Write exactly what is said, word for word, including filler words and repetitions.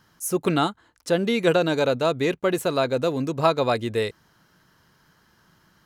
ಸುಖ್ನಾ, ಚಂಡೀಗಢ ನಗರದ ಬೇರ್ಪಡಿಸಲಾಗದ ಒಂದು ಭಾಗವಾಗಿದೆ.